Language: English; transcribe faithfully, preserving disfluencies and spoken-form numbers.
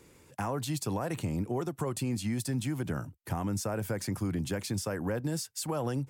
Allergies to lidocaine or the proteins used in Juvederm. Common side effects include injection site redness, swelling,